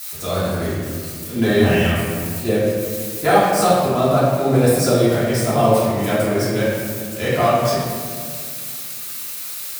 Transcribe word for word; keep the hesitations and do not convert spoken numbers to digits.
Se on aika hyvin. Niin. Jep. Ja sattumalta mun mielestä se oli kaikista hauskin, mikä tuli sinne ekaksi.